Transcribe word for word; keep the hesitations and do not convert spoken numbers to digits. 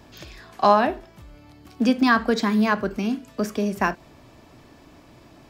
और जितने आपको चाहिए आप उतने उसके हिसाब